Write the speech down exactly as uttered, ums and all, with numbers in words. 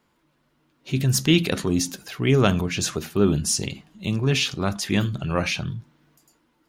He can speak at least three languages with fluency: English, Latvian and Russian.